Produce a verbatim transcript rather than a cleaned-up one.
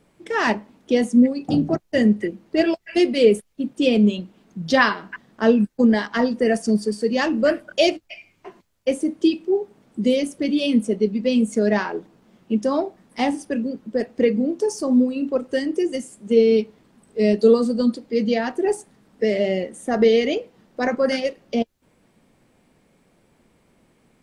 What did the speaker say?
que es muy importante. Pero los bebés que tienen ya alguna alteración sensorial van a evitar ese tipo de experiencia, de vivencia oral. Entonces, esas preguntas son muy importantes de, de, eh, de los odontopediatras eh, saberem para poder eh,